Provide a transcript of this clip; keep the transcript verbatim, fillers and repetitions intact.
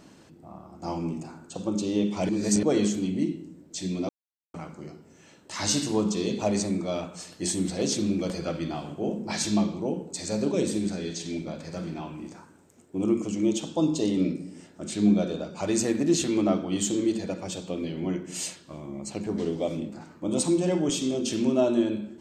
어, 나옵니다. 첫 번째에 바리새인과 예수님이 질문하고 하고요. 다시 두 번째에 바리새인과 예수님 사이의 질문과 대답이 나오고 마지막으로 제자들과 예수님 사이의 질문과 대답이 나옵니다. 오늘은 그 중에 첫 번째인 질문과 대답, 바리새인들이 질문하고 예수님이 대답하셨던 내용을 어, 살펴보려고 합니다. 먼저 삼 절에 보시면 질문하는